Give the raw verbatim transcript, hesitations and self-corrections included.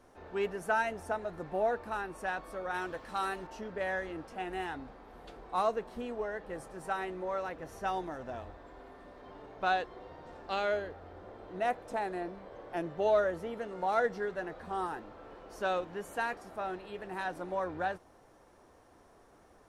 We designed some of the bore concepts around a Kahn Tubarian ten M. All the key work is designed more like a Selmer though. But our neck tenon and bore is even larger than a Kahn. So this saxophone even has a more res